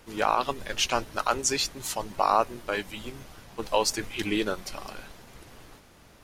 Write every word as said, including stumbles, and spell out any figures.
Jahren entstanden Ansichten von Baden bei Wien und aus dem Helenental.